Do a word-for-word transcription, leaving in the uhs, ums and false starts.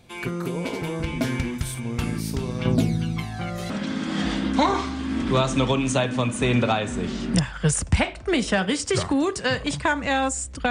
Какого-нибудь смысла. Du hast eine Rundenzeit von zehn dreißig. Ja, Respekt, Micha, richtig ja. gut. Ich kam erst